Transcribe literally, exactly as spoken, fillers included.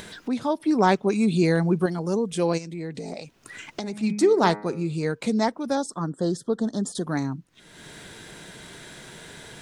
We hope you like what you hear and we bring a little joy into your day. And if you do like what you hear, connect with us on Facebook and Instagram.